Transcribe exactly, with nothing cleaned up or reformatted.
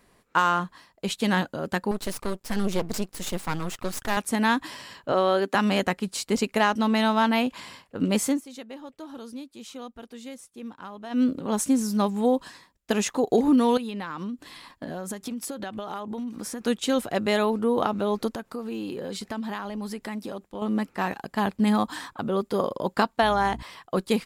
a ještě na takovou českou cenu Žebřík, což je fanouškovská cena. Tam je taky čtyřikrát nominovaný. Myslím si, že by ho to hrozně těšilo, protože s tím albem vlastně znovu trošku uhnul jinam. Zatímco double album se točil v Abbey Roadu a bylo to takový, že tam hráli muzikanti od Paula McCartneyho a bylo to o kapele, o těch